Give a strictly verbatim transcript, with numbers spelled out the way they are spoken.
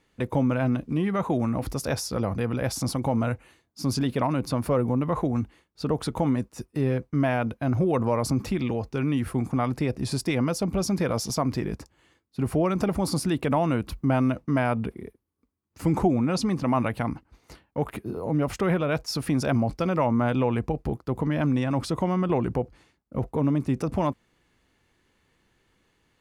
Det kommer en ny version, oftast S, eller det är väl S som kommer, som ser likadan ut som föregående version. Så det har också kommit eh, med en hårdvara som tillåter ny funktionalitet i systemet som presenteras samtidigt. Så du får en telefon som ser likadan ut, men med funktioner som inte de andra kan. Och om jag förstår hela rätt så finns M åtta idag med Lollipop, och då kommer ju M nio också komma med Lollipop. Och om de inte hittat på något